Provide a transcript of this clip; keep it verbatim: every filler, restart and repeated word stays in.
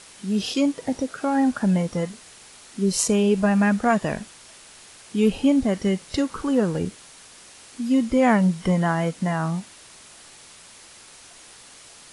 You hint at a crime committed, you say, by my brother. You hint at it too clearly. You daren't deny it now.